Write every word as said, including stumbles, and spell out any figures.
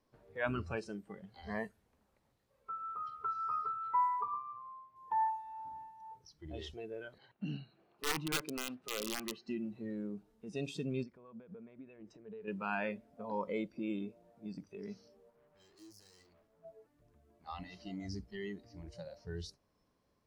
Here, I'm gonna play something for you, all right? That's pretty I good. just made that up. What would you recommend for a younger student who is interested in music a little bit, but maybe they're intimidated by the whole A P music theory? There is a non-A P music theory, if you want to try that first.